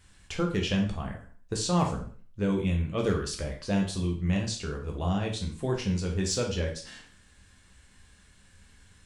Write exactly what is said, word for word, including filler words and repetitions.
Turkish Empire. The sovereign, though in other respects absolute master of the lives and fortunes of his subjects,